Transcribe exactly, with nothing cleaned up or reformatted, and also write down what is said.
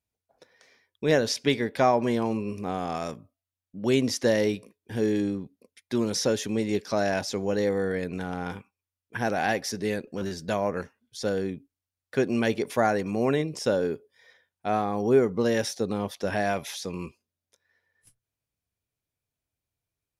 we had a speaker call me on uh, Wednesday who doing a social media class or whatever, and uh, had an accident with his daughter, so couldn't make it Friday morning. So uh, we were blessed enough to have some